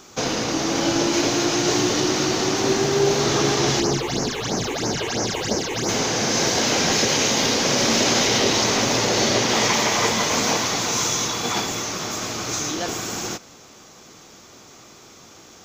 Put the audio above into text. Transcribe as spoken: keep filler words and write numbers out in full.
sembilan